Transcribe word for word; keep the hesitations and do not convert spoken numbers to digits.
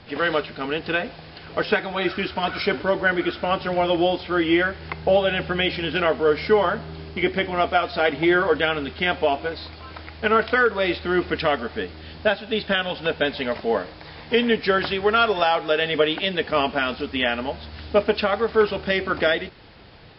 Thank you very much for coming in today. Our second Ways To sponsorship program, we can sponsor one of the wolves for a year. All that information is in our brochure. You can pick one up outside here or down in the camp office. And our third way is through photography. That's what these panels and the fencing are for. In New Jersey, we're not allowed to let anybody in the compounds with the animals, but photographers will pay for guided